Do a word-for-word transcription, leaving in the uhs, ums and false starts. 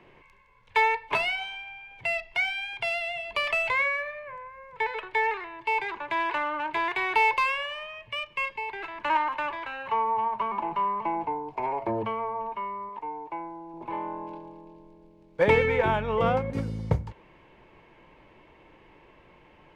Baby, I love you.